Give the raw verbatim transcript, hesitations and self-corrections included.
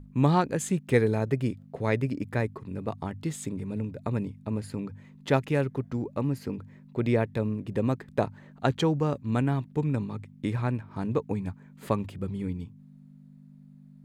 ꯃꯍꯥꯛ ꯑꯁꯤ ꯀꯦꯔꯂꯥꯗꯒꯤ ꯈ꯭ꯋꯥꯏꯗꯒꯤ ꯏꯀꯥꯏ ꯈꯨꯝꯅꯕ ꯑꯥꯔꯇꯤꯁꯠꯁꯤꯡꯒꯤ ꯃꯅꯨꯡꯗ ꯑꯃꯅꯤ ꯑꯃꯁꯨꯡ ꯆꯛꯌꯥꯔ ꯀꯨꯇꯨ ꯑꯃꯁꯨꯡ ꯀꯨꯗꯤꯌꯠꯇꯝꯒꯤꯗꯃꯛꯇ ꯑꯆꯧꯕ ꯃꯅꯥ ꯄꯨꯝꯅꯃꯛ ꯏꯍꯥꯟ ꯍꯥꯟꯕ ꯑꯣꯏꯅ ꯐꯪꯈꯤꯕ ꯃꯤꯑꯣꯏꯅꯤ꯫